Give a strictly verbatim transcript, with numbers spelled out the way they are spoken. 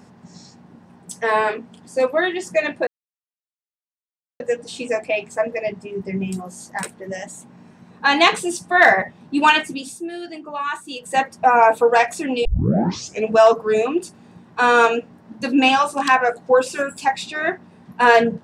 Um, so we're just going to put that she's okay because I'm going to do their nails after this. Uh, next is fur. You want it to be smooth and glossy except uh, for Rex or New and well groomed. Um, the males will have a coarser texture. Uh,